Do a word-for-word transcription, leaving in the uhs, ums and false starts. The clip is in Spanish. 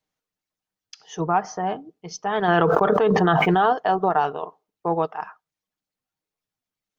Su base está en el Aeropuerto Internacional El Dorado, Bogotá.